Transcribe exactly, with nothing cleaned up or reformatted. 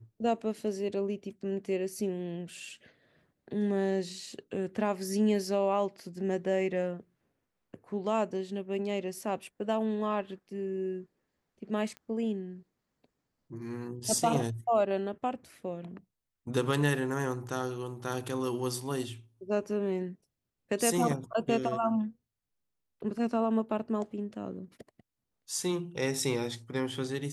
Dá para fazer ali, tipo, meter assim uns, umas eh, travezinhas ao alto de madeira coladas na banheira, sabes? Para dar um ar de, tipo, mais clean. Hum, Na sim, parte é. de fora, na parte de fora. Da banheira, não é? Onde está onde tá aquela, o azulejo. Exatamente. Que Até está Sim, acho até tá lá, que, um- até tá lá uma parte mal pintada. sim, é assim, acho que podemos fazer